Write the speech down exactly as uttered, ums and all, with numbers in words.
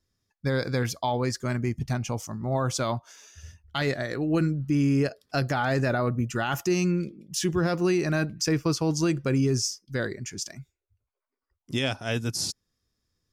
there there's always going to be potential for more. So I, I wouldn't be a guy that I would be drafting super heavily in a safe plus holds league, but he is very interesting. Yeah, I, that's